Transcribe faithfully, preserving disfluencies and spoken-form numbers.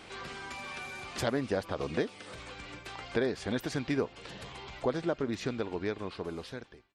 ¿Saben ya hasta dónde? Tres. En este sentido, ¿cuál es la previsión del Gobierno sobre los ERTE?